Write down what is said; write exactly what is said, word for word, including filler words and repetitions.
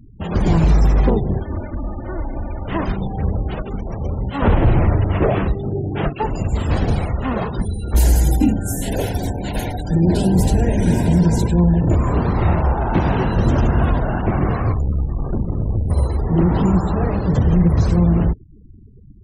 Blue team's turret has been destroyed. Blue team's turret has been destroyed.